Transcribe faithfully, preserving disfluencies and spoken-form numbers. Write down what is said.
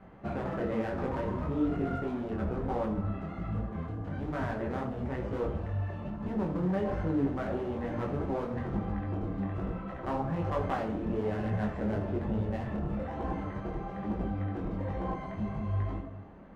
ก็เป็นยังไงจะเป็นที่สิบสี่นะทุกคนที่มาในรอบนี้ใครสุดที่ผมเพิ่งได้คืนมาเองนะครับทุกคนเอาให้เขาไปอีกแล้วนะครับสำหรับคลิปนี้นะ